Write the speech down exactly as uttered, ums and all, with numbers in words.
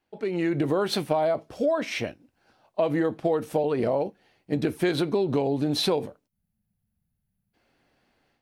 helping you diversify a portion of your portfolio into physical gold and silver.